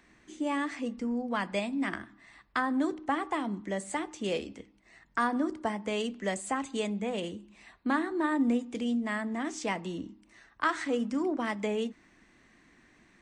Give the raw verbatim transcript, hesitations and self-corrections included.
Kia hidu wadena, anut badam blasatied, anut bade blasatiende, mama netri na nasyadi, ahidu wade